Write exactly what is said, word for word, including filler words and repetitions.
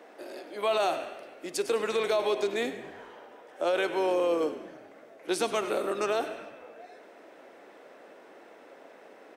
ఇవాళ ఈ చిత్రం విడుదల కాబోతుంది. రేపు డిసెంబర్ రెండున